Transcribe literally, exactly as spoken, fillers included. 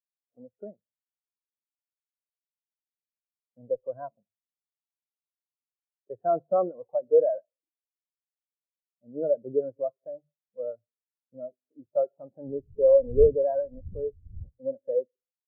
on the string. And guess what happened? They found some that were quite good at it. And you know that beginner's luck thing, where you know you start something new skill and you're really good at it initially, and then it fades.